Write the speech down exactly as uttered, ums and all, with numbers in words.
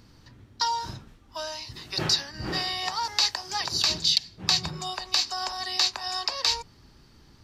You turn me on like a light switch when you're moving your body around.